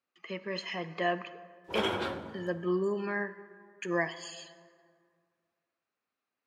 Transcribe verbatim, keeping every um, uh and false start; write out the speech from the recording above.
The papers had dubbed it the Bloomer Dress.